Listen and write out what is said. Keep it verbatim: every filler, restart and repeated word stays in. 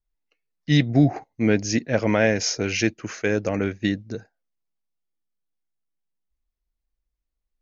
Hibou, me dit Hermès, j'étouffais dans le vide.